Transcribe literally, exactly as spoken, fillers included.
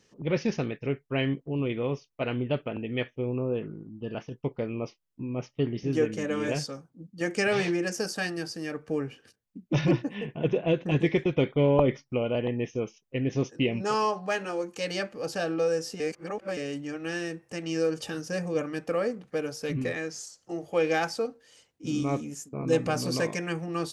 Gracias a Metroid Prime uno y dos, para mí la pandemia fue una de, de las épocas más, más felices de Yo mi quiero vida. eso. Yo quiero vivir ese sueño, señor Poole. ¿A, ti a- a ti qué te tocó explorar en esos, en esos tiempos? No, bueno, quería, o sea, lo decía, creo que yo no he tenido el chance de jugar Metroid, pero sé Ujú. que es un juegazo No, y s- no, de no, no, paso no, sé que no. no es uno